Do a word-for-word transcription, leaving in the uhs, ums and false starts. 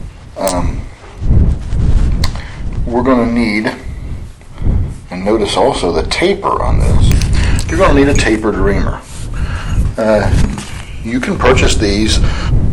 um, we're going to need, and notice also the taper on this, you're going to need a tapered reamer. Uh, you can purchase these